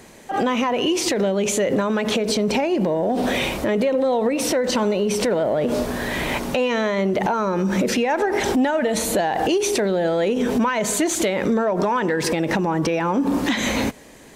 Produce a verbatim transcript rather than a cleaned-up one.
And I had an Easter lily sitting on my kitchen table, and I did a little research on the Easter lily. And um, if you ever notice the Easter lily, my assistant, Merle Gonder, is going to come on down.